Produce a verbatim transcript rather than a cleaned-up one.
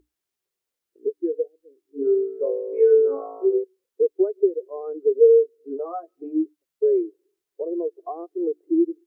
This year's Advent series called Fear Not reflected on the words, do not be afraid. One of the most often repeated